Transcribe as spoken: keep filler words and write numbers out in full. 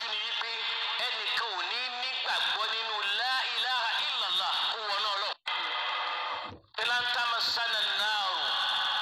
ni wípé ẹnìkan ò ní nígbàgbọ́ nínú la ilaha illallah kó wọnà ọlọ́run. lan tamassana an-nar